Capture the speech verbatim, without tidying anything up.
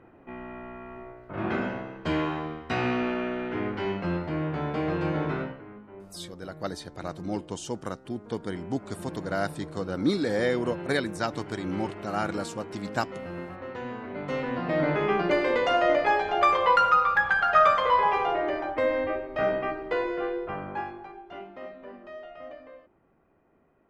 Della quale si è parlato molto soprattutto per il book fotografico da mille euro realizzato per immortalare la sua attività.